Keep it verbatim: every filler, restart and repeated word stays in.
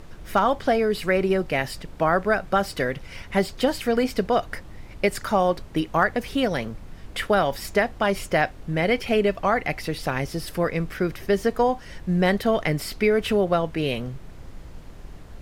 Foul Players radio guest Barbara Bustard has just released a book. It's called The Art of Healing, twelve step-by-step meditative art exercises for improved physical, mental, and spiritual well-being.